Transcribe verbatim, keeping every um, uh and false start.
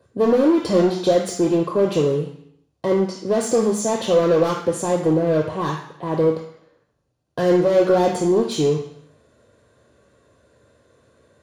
The man returned Jed's greeting cordially, and, resting his satchel on a rock beside the narrow path, added, "I'm very glad to meet you."